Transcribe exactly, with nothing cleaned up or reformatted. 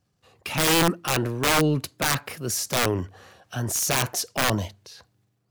came and rolled back the stone and sat on it.